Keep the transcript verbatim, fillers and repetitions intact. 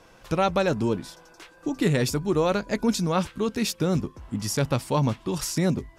trabalhadores. O que resta por hora é continuar protestando e, de certa forma, torcendo